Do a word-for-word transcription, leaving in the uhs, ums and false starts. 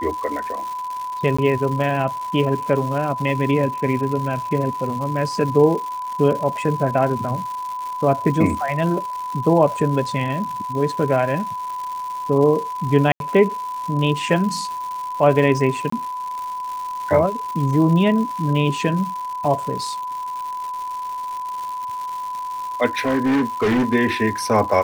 उपयोग करना चाहूँगा। चलिए, तो मैं आपकी हेल्प करूँगा। आपने मेरी हेल्प करी थी तो मैं आपकी हेल्प करूँगा। मैं इससे दो जो ऑप्शन हटा देता हूँ। तो आपके जो फाइनल दो ऑप्शन बचे हैं वो इस प्रकार हैं। तो यूनाइटेड नेशंस ऑर्गेनाइजेशन और यूनियन नेशन ऑफिस। अच्छा, ये कई देश एक साथ